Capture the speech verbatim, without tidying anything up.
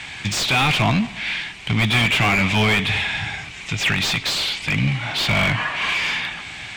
You'd start on, but we do try and avoid the three six thing. So